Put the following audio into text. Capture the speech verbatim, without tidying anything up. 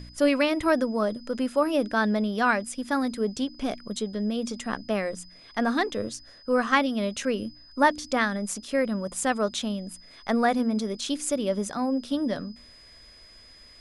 So he ran toward the wood, but before he had gone many yards, he fell into a deep pit which had been made to trap bears, and the hunters, who were hiding in a tree, leapt down and secured him with several chains, and led him into the chief city of his own kingdom.